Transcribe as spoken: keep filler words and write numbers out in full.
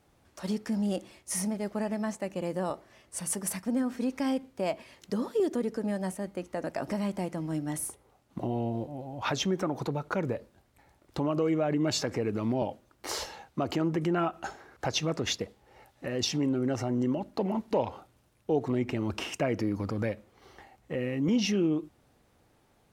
取り組み進めてこられましたけれど、早速昨年を振り返ってどういう取り組みをなさってきたのか伺いたいと思います。もう初めてのことばっかりで戸惑いはありましたけれども、まあ、基本的な立場として、えー、市民の皆さんにもっともっと多くの意見を聞きたいということで、えー、にじゅう